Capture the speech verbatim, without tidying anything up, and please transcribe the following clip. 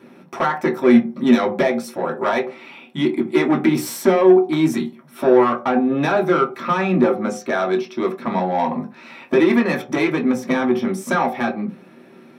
practically, you know, begs for it, right? You, it would be so easy for another kind of Miscavige to have come along that even if David Miscavige himself hadn't